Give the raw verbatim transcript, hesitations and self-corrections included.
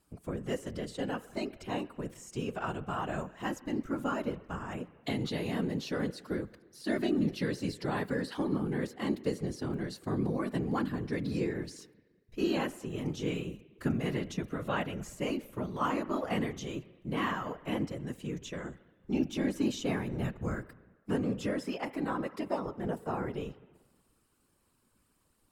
For this edition of Think Tank with Steve Adubato has been provided by N J M Insurance Group, serving New Jersey's drivers, homeowners, and business owners for more than one hundred years. P S E and G, committed to providing safe, reliable energy now and in the future. New Jersey Sharing Network, the New Jersey Economic Development Authority.